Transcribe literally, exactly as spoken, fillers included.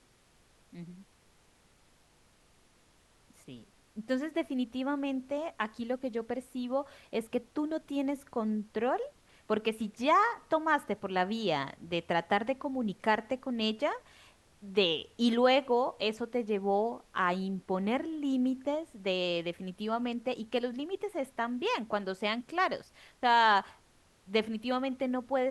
Ujú. Sí. Entonces, definitivamente, aquí lo que yo percibo es que tú no tienes control, porque si ya tomaste por la vía de tratar de comunicarte con ella, de, y luego eso te llevó a imponer límites de definitivamente, y que los límites están bien cuando sean claros. O sea, definitivamente no puedes